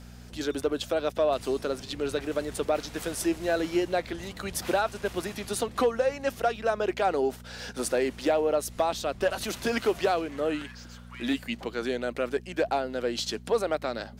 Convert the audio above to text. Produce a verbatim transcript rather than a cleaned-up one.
żeby zdobyć fraga w pałacu. Teraz widzimy, że zagrywa nieco bardziej defensywnie, ale jednak Liquid sprawdza te pozycje i to są kolejne fragi dla Amerykanów. Zostaje biały oraz Pasza, teraz już tylko biały, no i Liquid pokazuje naprawdę idealne wejście, pozamiatane.